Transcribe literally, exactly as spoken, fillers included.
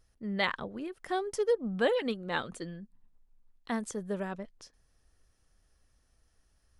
"Now we have come to the Burning Mountain," answered the rabbit.